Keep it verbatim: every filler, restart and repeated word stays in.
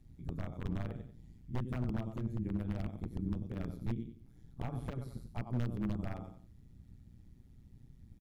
इकट्ठा फरमाए। ये चंद बातें थी जो मैंने आपकी खिदमत पे अर्ज की। हर शख्स अपना जिम्मेदार